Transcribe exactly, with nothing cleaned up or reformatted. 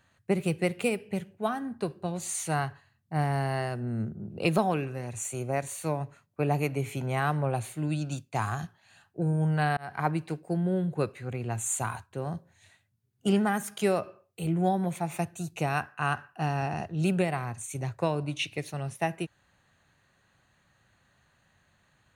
Perché? Perché per quanto possa ehm, evolversi verso quella che definiamo la fluidità, un abito comunque più rilassato, il maschio e l'uomo fa fatica a eh, liberarsi da codici che sono stati